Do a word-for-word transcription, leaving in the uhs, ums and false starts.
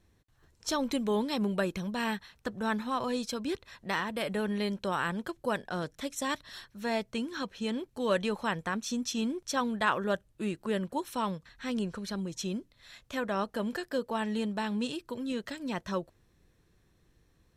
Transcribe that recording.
Trong tuyên bố ngày bảy tháng ba, tập đoàn Huawei cho biết đã đệ đơn lên tòa án cấp quận ở Texas về tính hợp hiến của điều khoản tám trăm chín mươi chín trong đạo luật ủy quyền quốc phòng hai nghìn không trăm mười chín. Theo đó, cấm các cơ quan liên bang Mỹ cũng như các nhà thầu